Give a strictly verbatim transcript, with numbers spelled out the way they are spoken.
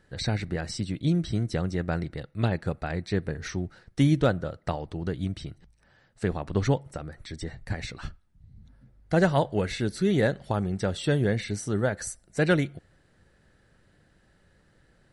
莎士比亚戏剧音频讲解版里边《麦克白》这本书第一段的导读的音频。废话不多说，咱们直接开始了。大家好，我是崔岩，花名叫轩辕十四 Rex， 在这里